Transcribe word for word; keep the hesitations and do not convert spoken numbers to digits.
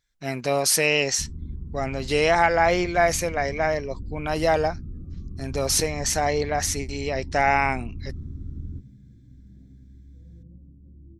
Entonces, cuando llegas a la isla, esa es la isla de los Cunayala. Entonces, en esa isla sí, ahí están